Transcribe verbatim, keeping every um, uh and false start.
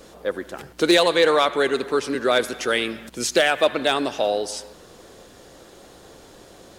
every time. To the elevator operator, the person who drives the train, to the staff up and down the halls,